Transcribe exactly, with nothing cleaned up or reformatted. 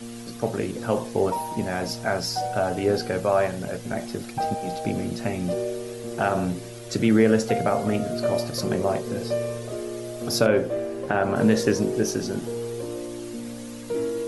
it's probably helpful if, you know, as, as uh, the years go by and OpenActive continues to be maintained, um, to be realistic about the maintenance cost of something like this. So, um, and this isn't, this isn't